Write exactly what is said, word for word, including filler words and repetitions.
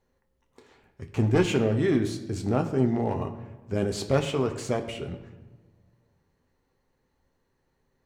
A conditional use is nothing more than a special exception